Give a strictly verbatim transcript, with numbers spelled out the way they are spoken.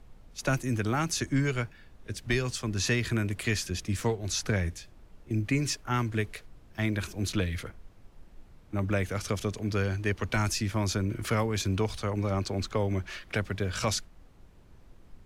staat in de laatste uren het beeld van de zegenende Christus die voor ons strijdt. In diens aanblik eindigt ons leven. En dan blijkt achteraf dat om de deportatie van zijn vrouw en zijn dochter, om eraan te ontkomen, klepperde gas